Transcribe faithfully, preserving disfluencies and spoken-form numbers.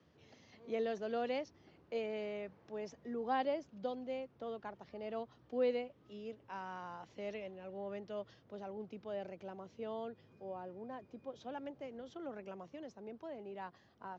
Y en los Dolores, eh, pues lugares donde todo cartagenero puede ir a hacer en algún momento pues algún tipo de reclamación o algún tipo, solamente, no solo reclamaciones, también pueden ir a, a